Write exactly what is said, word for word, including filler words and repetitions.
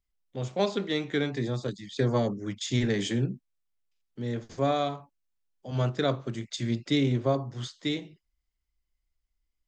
Bon, je pense bien que l'intelligence artificielle va abrutir les jeunes, mais va augmenter la productivité et va booster